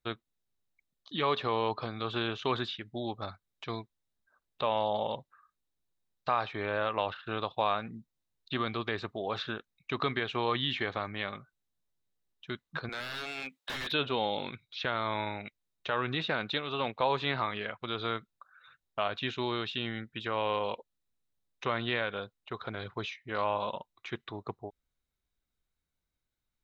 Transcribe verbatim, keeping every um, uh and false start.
要求可能都是硕士起步吧，就到大学老师的话，基本都得是博士，就更别说医学方面了。就可能对于这种像，假如你想进入这种高薪行业，或者是啊、技术性比较专业的，就可能会需要去读个博。